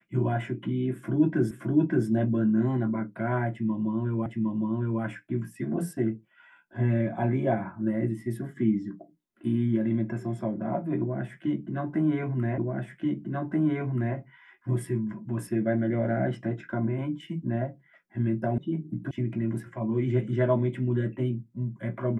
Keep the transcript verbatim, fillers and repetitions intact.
Eu acho que frutas, frutas, né, banana, abacate, mamão, eu acho, mamão, eu acho que se você é, aliar, né, exercício físico e alimentação saudável, eu acho que, que não tem erro, né? Eu acho que, que não tem erro, né? Você, você vai melhorar esteticamente, né? Mentalmente, e tudo que nem você falou, e ge- geralmente mulher tem um, é, problema